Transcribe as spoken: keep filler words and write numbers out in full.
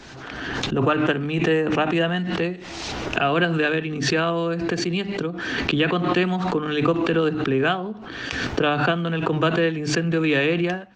lo cual permite rápidamente, a horas de haber iniciado este siniestro, que ya contemos con un helicóptero desplegado, trabajando en el combate del incendio vía aérea